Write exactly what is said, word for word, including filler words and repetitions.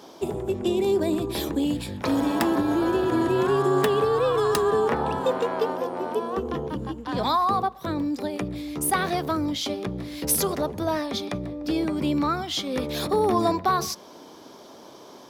On va prendre sa revanche sur la plage du dimanche où l'on passe.